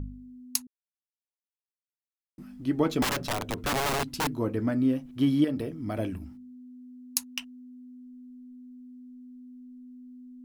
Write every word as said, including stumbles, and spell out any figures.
gi boche marachar, to piny nitie gode manie gi yiende maralum.